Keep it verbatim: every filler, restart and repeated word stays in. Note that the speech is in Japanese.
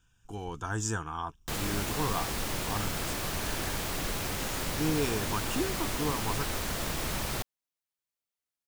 構大事だよなっていうところがあるんですよね。で、まあ嗅覚はまあさっき